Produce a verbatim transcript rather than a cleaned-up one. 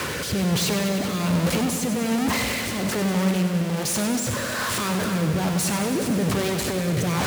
can share it on Instagram at Good Morning Mimosas, on our website, the brave bear dot